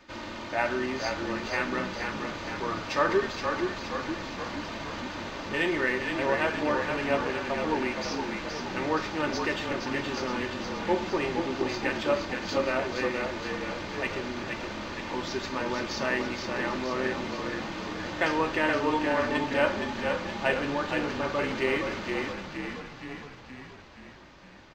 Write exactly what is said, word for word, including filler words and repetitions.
batteries, batteries or a camera, camera, camera, or chargers, chargers, chargers, chargers. At any rate, I will have more coming up in a couple of weeks. I'm working on sketching up some images on it. Hopefully, we'll sketch up so that way I can post it to my website. You can download it. Kind of look at it a little more in depth. I've been working with my buddy Dave.